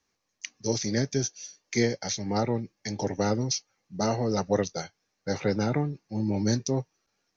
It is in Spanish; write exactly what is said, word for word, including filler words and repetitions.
Dos jinetes que asomaron encorvados bajo la borda, refrenaron un momento